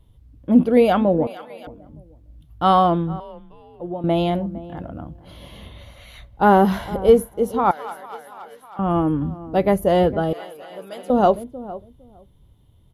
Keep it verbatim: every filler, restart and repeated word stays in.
And three, I'm a woman. Um, a woman. I don't know. Uh, it's it's hard. Um, like I said, like the mental health